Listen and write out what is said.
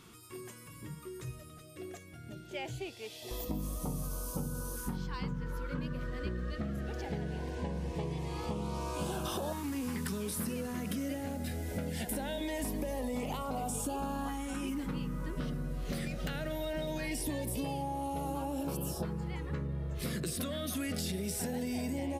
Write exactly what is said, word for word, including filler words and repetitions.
जय श्री कृष्ण। शायद रसोड़े में गहना ने कुकर पर चढ़ा दिया। Hold me close till I get up. Time is barely on our side. I don't wanna waste what's left. The storms we chase are leading us.